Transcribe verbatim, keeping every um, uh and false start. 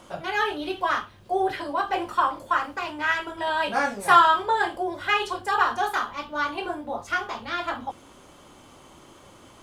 งั้นเอาอย่างนี้ดีกว่ากูถือว่าเป็นของขวัญแต่งงานมึงเลยสองหมื่นกูให้ชุดเจ้าบ่าวเจ้าสาวแอดวานซ์ให้มึงบวกช่างแต่งหน้าทำผม